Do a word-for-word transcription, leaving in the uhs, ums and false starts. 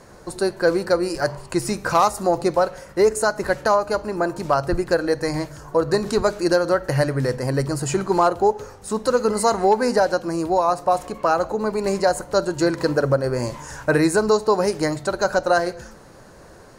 दोस्तों कभी कभी किसी खास मौके पर एक साथ इकट्ठा होकर अपनी मन की बातें भी कर लेते हैं और दिन के वक्त इधर उधर टहल भी लेते हैं, लेकिन सुशील कुमार को सूत्रों के अनुसार वो भी इजाज़त नहीं, वो आसपास की पार्कों में भी नहीं जा सकता जो जेल के अंदर बने हुए हैं। रीज़न दोस्तों वही गैंगस्टर का खतरा है।